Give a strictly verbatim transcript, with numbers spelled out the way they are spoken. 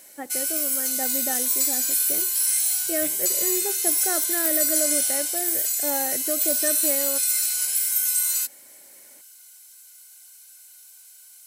खाते हैं तो हम अंडा भी डाल के खा सकते हैं, या फिर मतलब सबका अपना अलग अलग होता है। पर जो केचप है